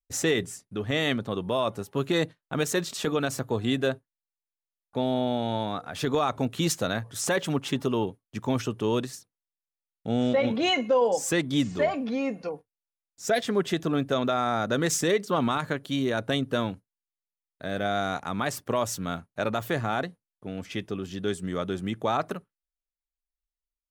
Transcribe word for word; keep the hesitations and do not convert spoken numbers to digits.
Mercedes, do Hamilton, do Bottas, porque a Mercedes chegou nessa corrida com... Chegou à conquista, né? Do sétimo título de construtores. Um, seguido! Um, seguido! Seguido! Sétimo título, então, da, da Mercedes, uma marca que até então era a mais próxima, era da Ferrari, com os títulos de dois mil a dois mil e quatro.